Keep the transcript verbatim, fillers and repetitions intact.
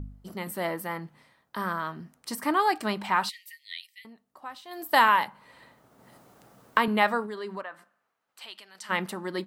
weaknesses and um, just kind of like my passions in life and questions that I never really would have taken the time to really